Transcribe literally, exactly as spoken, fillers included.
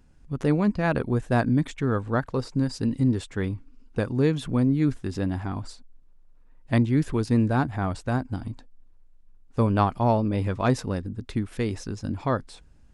But they went at it with that mixture of recklessness and industry that lives when youth is in a house. And youth was in that house that night, though not all may have isolated the two faces and hearts